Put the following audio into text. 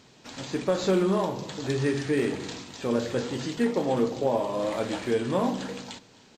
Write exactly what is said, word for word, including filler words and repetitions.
Ce n'est pas seulement des effets sur la spasticité, comme on le croit habituellement,